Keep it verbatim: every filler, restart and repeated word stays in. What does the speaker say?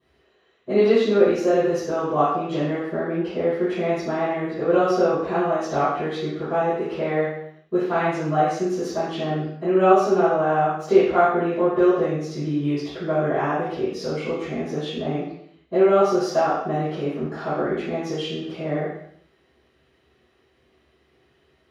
In addition to what you said of this bill blocking gender-affirming care for trans minors, it would also penalize doctors who provide the care with fines and license suspension, and it would also not allow state property or buildings to be used to promote or advocate social transitioning. And it would also stop Medicaid from covering transition care.